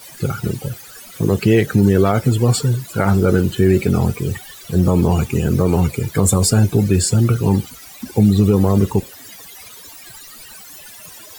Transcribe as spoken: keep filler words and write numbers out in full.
terugnemen. Van oké, okay, ik moet mijn lakens wassen, vragen ze dat in twee weken nog een keer. En dan nog een keer, en dan nog een keer. Ik kan zelfs zeggen tot december, om, om zoveel maanden kop.